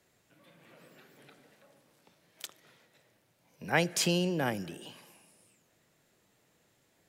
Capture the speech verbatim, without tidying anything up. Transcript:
nineteen ninety.